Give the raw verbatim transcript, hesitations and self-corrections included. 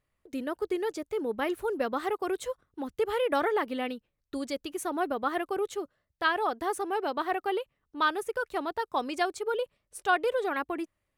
ଦିନକୁ ଦିନ ଯେତେ ମୋବାଇଲ୍ ଫୋନ୍ ବ୍ୟବହାର କରୁଛୁ, ମତେ ଭାରି ଡର ଲାଗିଲାଣି । ତୁ ଯେତିକି ସମୟ ବ୍ୟବହାର କରୁଛୁ, ତା'ର ଅଧା ସମୟ ବ୍ୟବହାର କଲେ ମାନସିକ କ୍ଷମତା କମିଯାଉଛି ବୋଲି ଷ୍ଟଡିରୁ ଜଣାପଡ଼ିଛି ।